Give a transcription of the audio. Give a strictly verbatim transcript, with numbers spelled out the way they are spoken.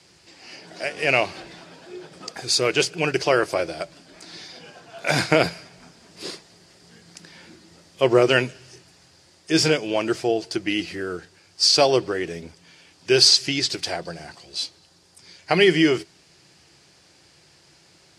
You know, so just wanted to clarify that. Oh, brethren, isn't it wonderful to be here celebrating this Feast of Tabernacles? How many of you have